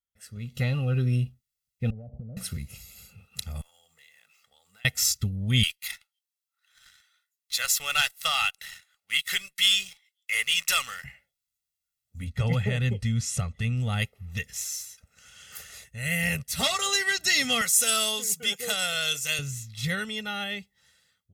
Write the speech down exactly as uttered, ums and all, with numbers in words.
next week. Ken, what are we gonna watch for next week? Oh man, well next week, just when I thought we couldn't be any dumber, we go ahead and do something like this. And totally redeem ourselves because as Jeremy and I